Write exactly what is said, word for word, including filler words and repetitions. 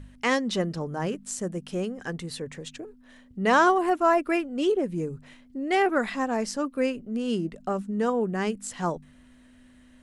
"And, gentle knight," said the king unto Sir Tristram, "now have I great need of you. Never had I so great need of no knight's help."